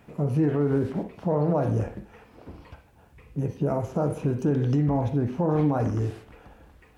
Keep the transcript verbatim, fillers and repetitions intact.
On s'y faisait fourmailler. Et puis en fait, c'était le dimanche des fourmaillers.